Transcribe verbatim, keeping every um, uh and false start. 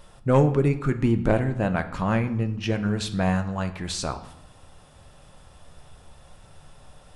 Nobody could be better than a kind and generous man like yourself.